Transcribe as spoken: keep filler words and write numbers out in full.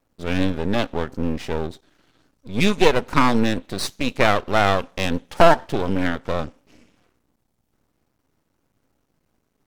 or any of the network news shows, you get a comment to speak out loud and talk to America,